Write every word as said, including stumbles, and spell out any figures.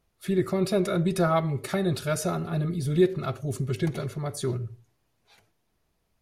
Viele Content-Anbieter haben kein Interesse an einem isolierten Abrufen bestimmter Informationen.